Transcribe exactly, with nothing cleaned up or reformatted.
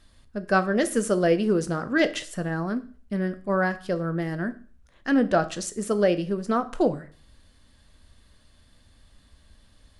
A governess is a lady who is not rich, said Alan, in an oracular manner, and a duchess is a lady who is not poor.